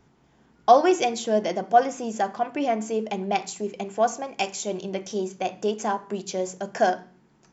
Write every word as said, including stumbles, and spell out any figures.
always ensure that the policies are comprehensive and matched with enforcement action in the case that data breaches occur